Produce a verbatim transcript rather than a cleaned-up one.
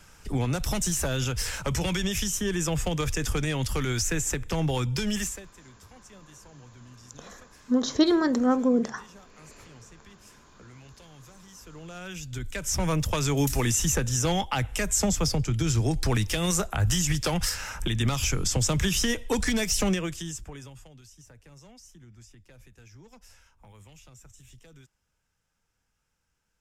ou en apprentissage. Pour en bénéficier, les enfants doivent être nés entre le seize septembre deux mille sept et le trente et un décembre deux mille dix-neuf. Мультфильмы два года. Le montant varie selon l'âge de quatre cent vingt-trois euros pour les six à dix ans à quatre cent soixante-deux euros pour les quinze à dix-huit ans. Les démarches sont simplifiées. Aucune action n'est requise pour les enfants de six à quinze ans si le dossier C A F est à jour. En revanche, un certificat de